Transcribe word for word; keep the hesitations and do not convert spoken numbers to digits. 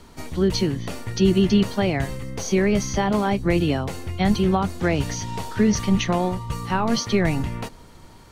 Bluetooth, D V D player, Sirius satellite radio, anti-lock brakes, cruise control, power steering.